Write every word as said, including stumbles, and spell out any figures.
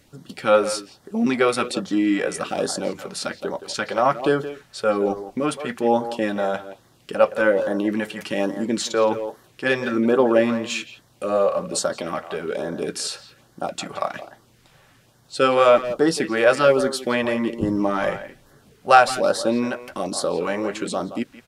because it only goes up to G as the highest note for the second, second octave, so most people can uh, get up there, and even if you can't, you can still get into the middle range uh, of the second octave, and it's not too high. So uh, basically, as I was explaining in my last lesson on soloing, which was on B